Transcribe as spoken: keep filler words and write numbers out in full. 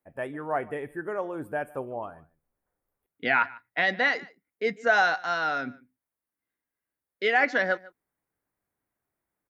That you're right. If you're going to lose, that's the one. Yeah, and that it's uh um, it actually